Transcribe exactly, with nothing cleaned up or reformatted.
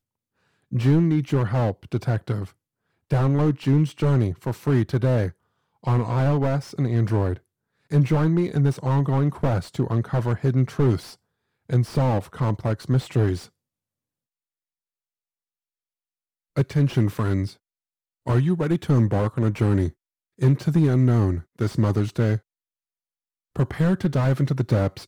June needs your help, Detective. Download June's Journey for free today on iOS and Android, and join me in this ongoing quest to uncover hidden truths and solve complex mysteries. Attention, friends. Are you ready to embark on a journey into the unknown this Mother's Day? Prepare to dive into the depths